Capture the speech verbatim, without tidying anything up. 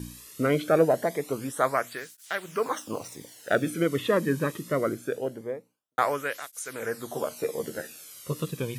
Na instalować takéto vysávače aj v domácnosti, aby sme všade zachytávali C O dva, naozaj ak chceme redukovať C O dva. V podstate ten